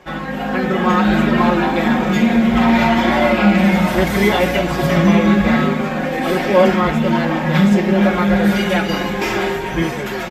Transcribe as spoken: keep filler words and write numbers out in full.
इस्तेमाल किए हैं, बेकरी आइटम्स इस्तेमाल किए हैं, अल्कोहल में इस्तेमाल किए हैं, सिगरेट में क्या करें।